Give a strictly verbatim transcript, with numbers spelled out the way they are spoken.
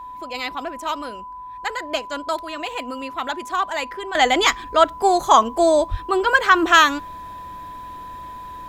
ฝึกยังไงความรับผิดชอบมึงตั้งแต่เด็กจนโตกูยังไม่เห็นมึงมีความรับผิดชอบอะไรขึ้นมาเลยแล้วเนี่ยรถกูของกูมึงก็มาทำพัง